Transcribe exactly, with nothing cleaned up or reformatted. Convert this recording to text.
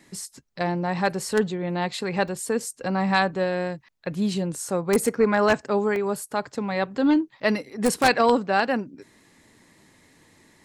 and I had a surgery, and I actually had a cyst, and I had uh, adhesions. So basically my left ovary was stuck to my abdomen. And despite all of that, and